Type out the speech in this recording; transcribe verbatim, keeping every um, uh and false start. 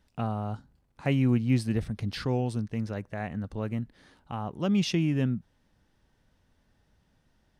uh, how you would use the different controls and things like that in the plugin. Uh, let me show you them